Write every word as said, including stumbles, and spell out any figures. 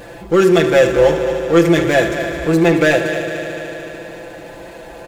Where's my bed, bro? Where's my bed? Where's my bed?